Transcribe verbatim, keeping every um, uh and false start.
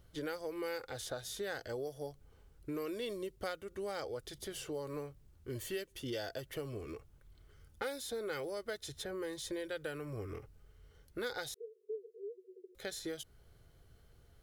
Gina homa asase a ewo ho no ni nipa dodo a wotete so no mfie pia atwamu no. Ansa na wo be cheche manhine dada no mu no. Na as kase